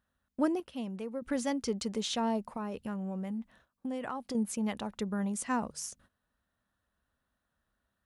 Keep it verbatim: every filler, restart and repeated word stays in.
When they came, they were presented to the shy, quiet young woman whom they had often seen at Doctor Burney's house.